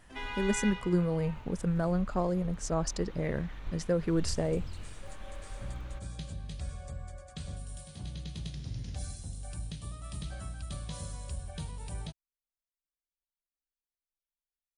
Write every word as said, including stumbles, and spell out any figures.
He listened gloomily, with a melancholy and exhausted air, as though he would say,